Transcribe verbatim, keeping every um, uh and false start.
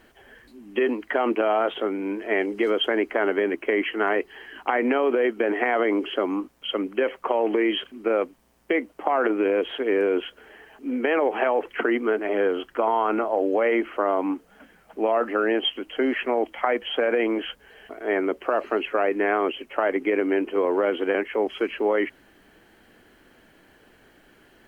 didn't come to us and, and give us any kind of indication. I I know they've been having some some difficulties. The big part of this is mental health treatment has gone away from larger institutional type settings, and the preference right now is to try to get them into a residential situation.